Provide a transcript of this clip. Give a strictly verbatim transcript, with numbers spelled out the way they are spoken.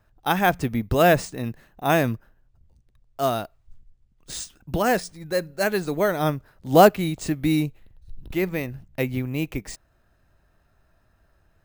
I have to be blessed, and I am uh, blessed. That that is the word. I'm lucky to be given a unique experience.